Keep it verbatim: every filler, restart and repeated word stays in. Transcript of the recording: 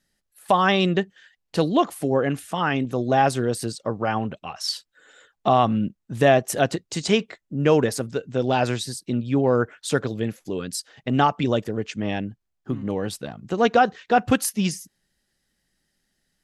find, to look for and find the Lazaruses around us. Um, that uh, to, to take notice of the, the Lazaruses in your circle of influence and not be like the rich man who mm. ignores them. That like God, God puts these